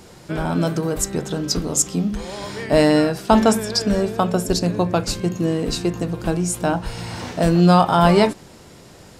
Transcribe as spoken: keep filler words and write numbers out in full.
Na, na duet z Piotrem Cugowskim. E, fantastyczny, fantastyczny chłopak, świetny, świetny wokalista. E, no a jak